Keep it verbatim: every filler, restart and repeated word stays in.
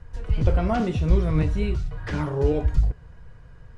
Ну так а нам еще нужно найти коробку.